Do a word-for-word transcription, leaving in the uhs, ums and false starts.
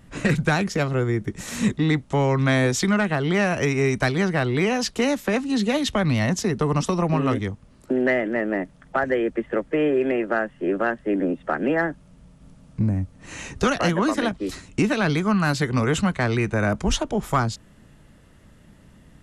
Εντάξει, Αφροδίτη. Λοιπόν, ε, σύνορα Γαλλία, ε, Ιταλίας-Γαλλίας και φεύγεις για Ισπανία, έτσι, το γνωστό δρομολόγιο. Ναι, ναι, ναι. Πάντα η επιστροφή είναι η βάση. Η βάση είναι η Ισπανία. Ναι. Τώρα, Πάντα εγώ ήθελα, ήθελα λίγο να σε γνωρίσουμε καλύτερα. Πώς αποφάσισες